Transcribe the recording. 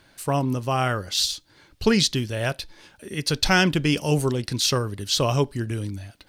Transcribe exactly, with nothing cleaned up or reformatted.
from the virus. Please do that. It's a time to be overly conservative, so I hope you're doing that.